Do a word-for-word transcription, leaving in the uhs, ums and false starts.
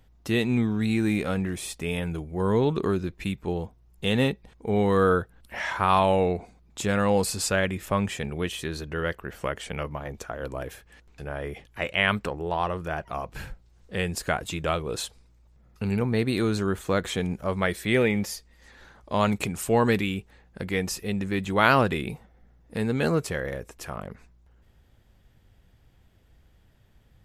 didn't really understand the world or the people in it or how general society functioned, which is a direct reflection of my entire life. And I, I amped a lot of that up in Scott G. Douglas. And, you know, maybe it was a reflection of my feelings on conformity against individuality in the military at the time.